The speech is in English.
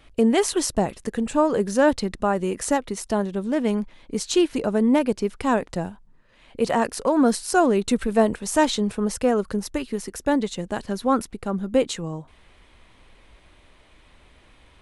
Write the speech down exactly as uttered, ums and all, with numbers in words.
In this respect, the control exerted by the accepted standard of living is chiefly of a negative character. It acts almost solely to prevent recession from a scale of conspicuous expenditure that has once become habitual.